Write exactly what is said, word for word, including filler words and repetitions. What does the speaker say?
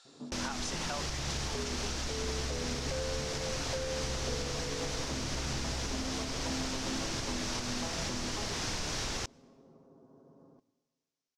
Perhaps it helped.